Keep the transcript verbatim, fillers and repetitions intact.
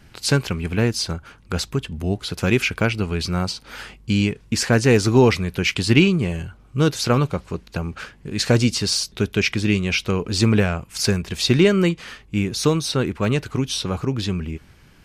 центром является Господь Бог, сотворивший каждого из нас. И исходя из ложной точки зрения, но это все равно как вот там исходить из той точки зрения, что Земля в центре Вселенной, и Солнце, и планеты крутятся вокруг Земли.